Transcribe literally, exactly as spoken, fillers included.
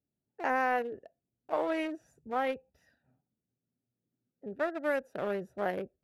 And always liked invertebrates, always liked